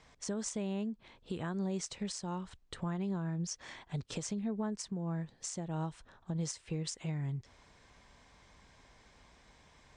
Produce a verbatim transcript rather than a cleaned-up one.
So saying, he unlaced her soft, twining arms, and kissing her once more, set off on his fierce errand.